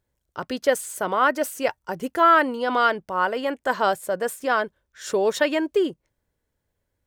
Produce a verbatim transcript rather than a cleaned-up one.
अपि च समाजस्य अधिकान् नियमान् पालयन्तः सदस्यान् शोषयन्ति।